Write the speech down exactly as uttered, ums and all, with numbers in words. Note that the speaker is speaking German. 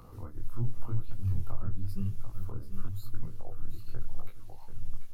Aber die Flutbrücke in den Talwiesen, Talwiesen, Fluss, Auffälligkeit abgebrochen.